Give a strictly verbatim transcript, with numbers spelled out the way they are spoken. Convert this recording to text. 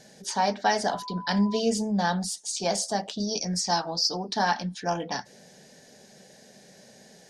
zeitweise auf dem Anwesen namens Siesta Key in Sarasota in Florida.